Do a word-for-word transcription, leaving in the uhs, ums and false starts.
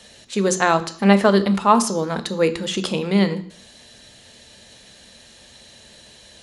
She was out, and I felt it impossible not to wait till she came in.